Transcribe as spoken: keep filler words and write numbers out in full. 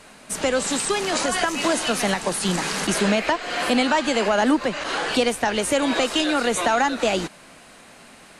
Pero sus sueños están puestos en la cocina y su meta en el Valle de Guadalupe. Quiere establecer un pequeño restaurante ahí.